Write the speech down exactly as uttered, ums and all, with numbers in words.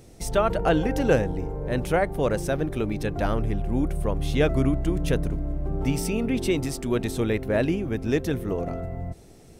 Start a little early and track for a seven kilometer downhill route from Siaguru to Chatru. The scenery changes to a desolate valley with little flora.